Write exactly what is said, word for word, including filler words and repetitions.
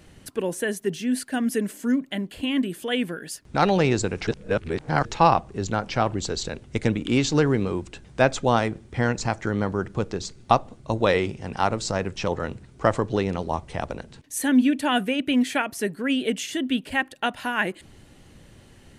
The hospital says the juice comes in fruit and candy flavors. Not only is it a trick, our top is not child resistant. It can be easily removed. That's why parents have to remember to put this up, away, and out of sight of children, preferably in a locked cabinet. Some Utah vaping shops agree it should be kept up high.